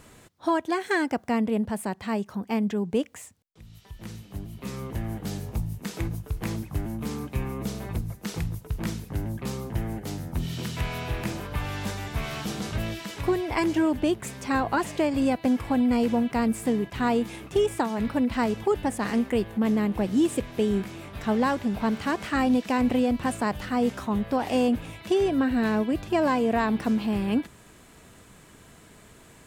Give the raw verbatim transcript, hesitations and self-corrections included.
โหดและฮากับการเรียนภาษาไทยของแอนดรูว์ บิกส์คุณแอนดรูว์ บิกส์ชาวออสเตรเลียเป็นคนในวงการสื่อไทยที่สอนคนไทยพูดภาษาอังกฤษมานานกว่ายี่สิบปีเขาเล่าถึงความท้าทายในการเรียนภาษาไทยของตัวเองที่มหาวิทยาลัยรามคำแหง